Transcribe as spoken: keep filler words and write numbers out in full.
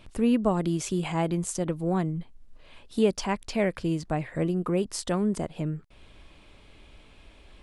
Three bodies he had instead of one. He attacked Heracles by hurling great stones at him.